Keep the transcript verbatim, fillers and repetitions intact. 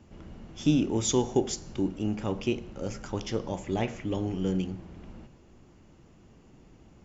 he also hopes to inculcate A culture of lifelong learning